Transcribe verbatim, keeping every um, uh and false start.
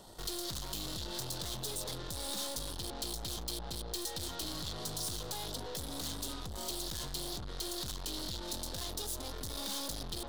Like it's magnetic.